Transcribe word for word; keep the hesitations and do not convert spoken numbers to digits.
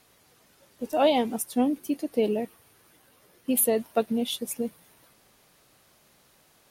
“But I am a strong Tito Taylor,” he said pugnaciously.